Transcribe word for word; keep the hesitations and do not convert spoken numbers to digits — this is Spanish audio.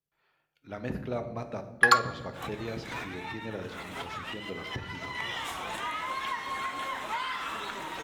La mezcla mata todas las bacterias y detiene la descomposición de los tejidos.